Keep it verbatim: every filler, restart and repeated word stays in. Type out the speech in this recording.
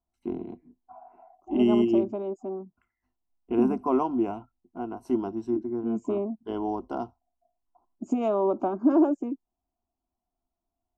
que Mira, mucha y diferencia. eres de Colombia, Ana, sí, más dijiste que eres Sí, de Colombia, sí, de Bogotá. sí, de Bogotá, sí.